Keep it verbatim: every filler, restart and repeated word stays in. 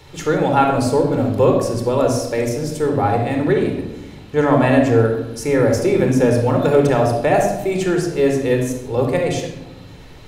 Each room will have an assortment of books as well as spaces to write and read. General Manager Sierra Stevens says one of the hotel's best features is its location.